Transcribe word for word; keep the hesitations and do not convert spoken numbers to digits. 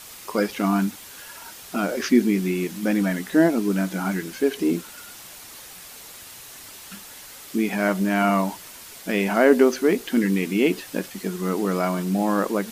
Clystron, uh, excuse me, the bending magnet current will go down to one hundred fifty. We have now a higher dose rate, two hundred eighty-eight. That's because we're, we're allowing more electric